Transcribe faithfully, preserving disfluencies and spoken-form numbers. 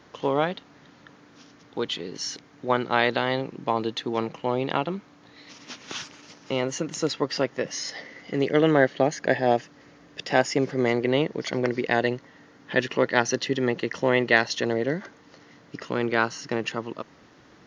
chloride, which is one iodine bonded to one chlorine atom. And the synthesis works like this. In the Erlenmeyer flask, I have potassium permanganate, which I'm going to be adding hydrochloric acid to to make a chlorine gas generator. The chlorine gas is going to travel up